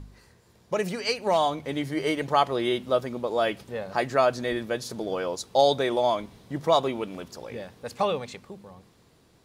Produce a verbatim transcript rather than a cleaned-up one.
But if you ate wrong, and if you ate improperly, you ate nothing but like yeah. hydrogenated vegetable oils all day long, you probably wouldn't live till eight. Yeah, that's probably what makes you poop wrong.